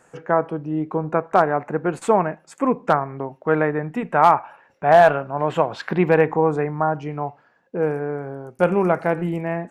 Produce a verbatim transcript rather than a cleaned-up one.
cercato di contattare altre persone sfruttando quella identità per, non lo so, scrivere cose, immagino, eh, per nulla carine